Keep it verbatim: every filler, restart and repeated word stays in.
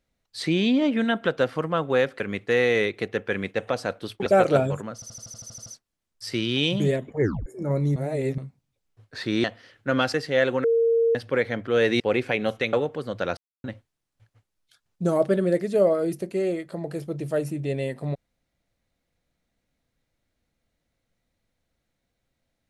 Sí, hay una plataforma web que permite, que te permite pasar tus las Jugarlas. plataformas. Sí, Vea, pues, no, ni nada de eso. sí. Nomás que si hay algunas, por ejemplo, de Spotify no tengo, pues no te las pone. No, pero mira que yo he visto que como que Spotify sí tiene como